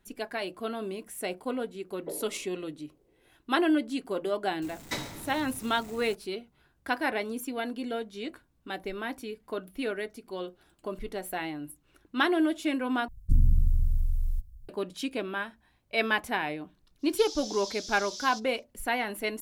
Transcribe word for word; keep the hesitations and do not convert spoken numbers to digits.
kaka economics, psychology kod sociology. Manono ji kod oganda. Science mag weche kaka ranyisi wan gi logic, mathematics kod theoretical computer science. Manono chenro mag kod chike ma ematayo. Nitie pogruok e paro ka be science and